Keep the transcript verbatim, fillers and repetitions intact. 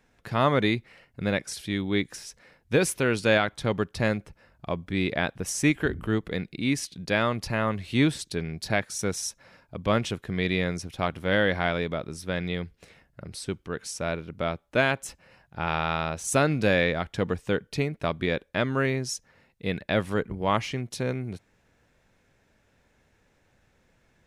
comedy in the next few weeks. This Thursday, October tenth, I'll be at The Secret Group in East Downtown Houston, Texas. A bunch of comedians have talked very highly about this venue. I'm super excited about that. Uh, Sunday, October thirteenth, I'll be at Emery's in Everett, Washington.